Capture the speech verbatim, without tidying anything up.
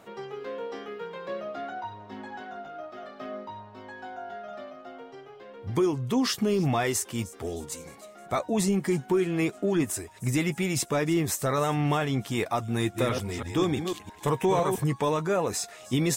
Был душный майский полдень. По узенькой пыльной улице, где лепились по обеим сторонам маленькие одноэтажные домики, тротуаров не полагалось, и места